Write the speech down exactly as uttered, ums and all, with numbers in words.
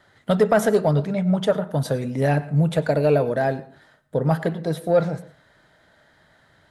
¿No te pasa que cuando tienes mucha responsabilidad, mucha carga laboral, por más que tú te esfuerzas,